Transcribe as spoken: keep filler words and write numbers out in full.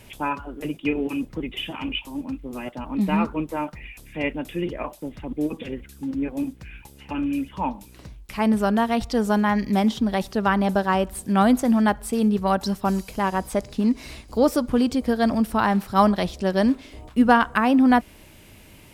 Sprache, Religion, politische Anschauung und so weiter. Und mhm. darunter fällt natürlich auch das Verbot der Diskriminierung von Frauen. Keine Sonderrechte, sondern Menschenrechte waren ja bereits neunzehnhundertzehn die Worte von Clara Zetkin, große Politikerin und vor allem Frauenrechtlerin. Über hundert